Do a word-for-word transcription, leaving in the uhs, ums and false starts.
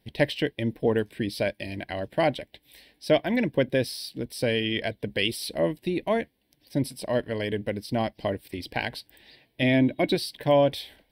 a texture importer preset in our project. So I'm going to put this, let's say, at the base of the art, since it's art related, but it's not part of these packs. And I'll just call it